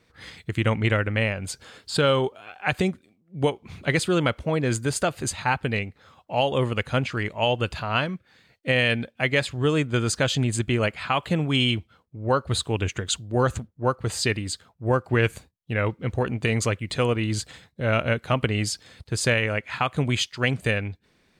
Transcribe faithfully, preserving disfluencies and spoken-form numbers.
if you don't meet our demands. So I think what I guess really my point is this stuff is happening all over the country all the time. And I guess really the discussion needs to be like, how can we work with school districts, work, work with cities, work with, you know, important things like utilities, uh, uh, companies to say, like, how can we strengthen